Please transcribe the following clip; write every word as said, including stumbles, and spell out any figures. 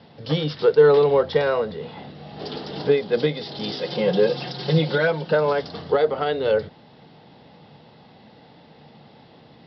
geese, but they're a little more challenging. Big, the biggest geese, I can't do it. And you grab them kind of like right behind the